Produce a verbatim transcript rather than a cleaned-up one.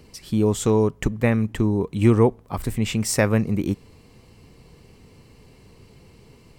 He also took them to Europe after finishing seven in the eighties.